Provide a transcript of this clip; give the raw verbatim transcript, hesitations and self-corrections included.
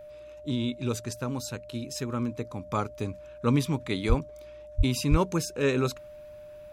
y los que estamos aquí seguramente comparten lo mismo que yo. Y si no, pues eh, los